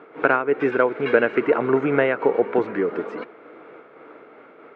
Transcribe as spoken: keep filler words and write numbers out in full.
právě ty zdravotní benefity a mluvíme jako o postbioticích.